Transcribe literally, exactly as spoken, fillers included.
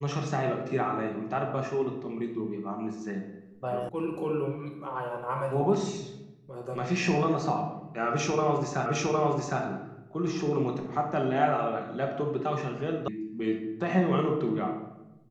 اتناشر ساعة يبقى كتير عليا، وانت عارف بقى شغل التمريض ده بيبقى عامل ازاي. بقى كل كله م- يعني عملي هو وكده. بص، ما ده ما ال- فيش شغلانة صعبة، يعني ما فيش شغلانة قصدي سهلة، ما فيش شغلانة قصدي سهلة. كل الشغل متعب، حتى اللي قاعد على اللابتوب بتاعه شغال ده بيطحن وعينه بتوجعه.